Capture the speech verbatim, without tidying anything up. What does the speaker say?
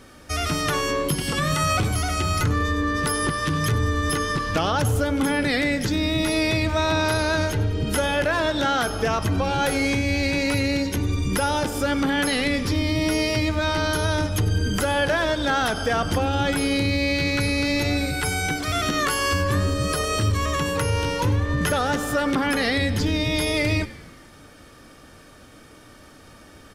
दास म्हणे जीव जडला त्या पायी, दास म्हणे जीव जडला त्या पायी, दास म्हणे जीव